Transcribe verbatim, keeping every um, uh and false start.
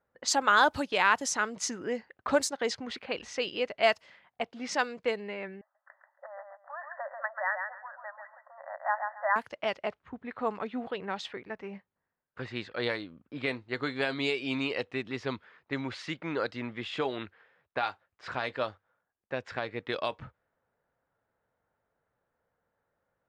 så meget på hjerte samtidig, kunstnerisk musikalt set, at, at ligesom den øh, budskab, man gerne vil ud med musikken, er stærkt, at, at publikum og juryen også føler det. Præcis, og jeg, igen, jeg kunne ikke være mere enig, at det, ligesom, det er musikken og din vision, der trækker, der trækker det op.